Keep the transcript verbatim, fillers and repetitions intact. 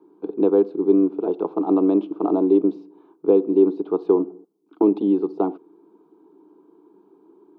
in der Welt zu gewinnen, vielleicht auch von anderen Menschen, von anderen Lebenswelten, Lebenssituationen und die sozusagen